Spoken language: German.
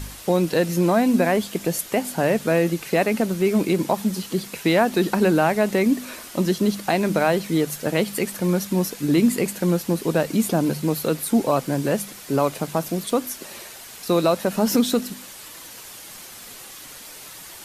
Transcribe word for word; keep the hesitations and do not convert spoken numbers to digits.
Und äh, diesen neuen Bereich gibt es deshalb, weil die Querdenkerbewegung eben offensichtlich quer durch alle Lager denkt und sich nicht einem Bereich wie jetzt Rechtsextremismus, Linksextremismus oder Islamismus äh, zuordnen lässt, laut Verfassungsschutz. So, laut Verfassungsschutz